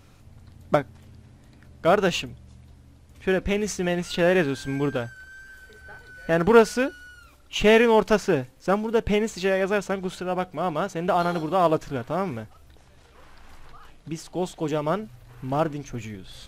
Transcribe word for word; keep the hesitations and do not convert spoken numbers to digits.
Bak. Kardeşim. Şöyle penisli menisli şeyler yazıyorsun burada. Yani burası şehrin ortası. Sen burada penisli şeyler yazarsan kusura bakma ama senin de ananı burada ağlatırlar, tamam mı? Biz koskocaman Mardin çocuğuyuz.